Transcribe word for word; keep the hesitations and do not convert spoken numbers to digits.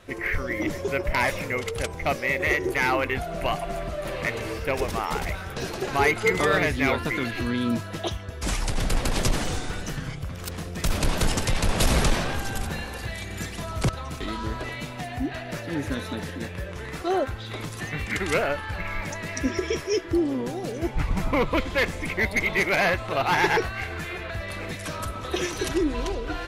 the tree. The patch notes have come in, and now it is buffed. And so am I. My humor oh, has now reached. I green. Oh. That Scooby-Doo ass laugh.